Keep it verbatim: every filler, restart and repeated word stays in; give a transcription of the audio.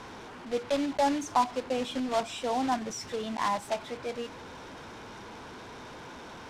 Whittington's occupation was shown on the screen as Secretary